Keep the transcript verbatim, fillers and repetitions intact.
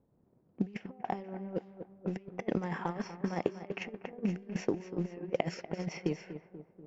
Before I renovated my house, my electrical bills were very expensive.